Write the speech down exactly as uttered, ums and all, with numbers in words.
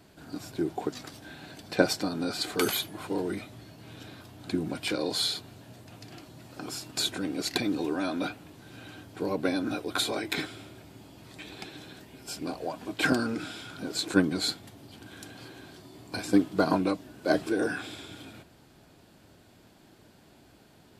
Let's do a quick test on this first before we do much else. This string is tangled around the drawband, that looks like. It's not wanting to turn. That string is, I think, bound up back there.